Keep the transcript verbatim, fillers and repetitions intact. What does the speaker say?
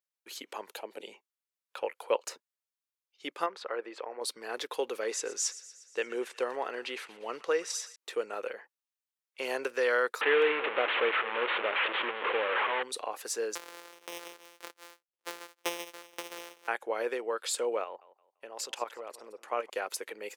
heat pump company called Quilt. Heat pumps are these almost magical devices that move thermal energy from one place to another. And they are clearly the best way for most of us to heat and cool our homes, offices. Back why they work so well, and also talk about some of the product gaps that could make